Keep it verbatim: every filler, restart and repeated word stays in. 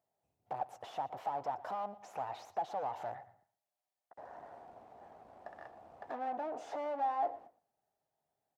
That's shopify.com slash special offer. And I don't share that